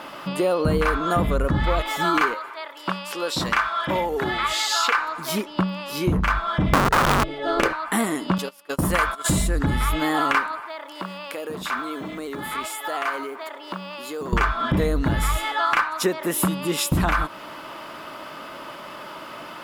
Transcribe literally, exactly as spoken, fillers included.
Делаю новый работ, yeah. Слушай, оу, щит, е, е. Чё сказать еще не знаю. Короче, не умею фристайлить. Йоу, Демос, чё ты сидишь там?